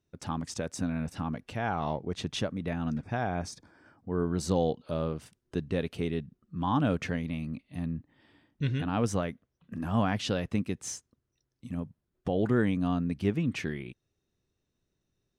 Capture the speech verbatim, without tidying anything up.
Atomic Stetson and Atomic Cal, which had shut me down in the past, were a result of the dedicated mono training. And mm-hmm. and I was like, no, actually, I think it's, you know, bouldering on the Giving Tree.